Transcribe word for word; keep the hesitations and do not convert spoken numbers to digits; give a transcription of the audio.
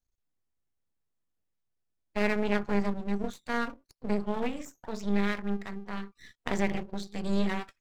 Claro, mira, pues a mí me gusta de hobbies cocinar, me encanta hacer repostería,